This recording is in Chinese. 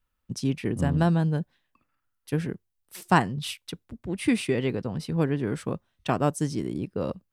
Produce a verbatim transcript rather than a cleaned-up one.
机制，在慢慢的就是反就不不去学这个东西，或者就是说找到自己的一个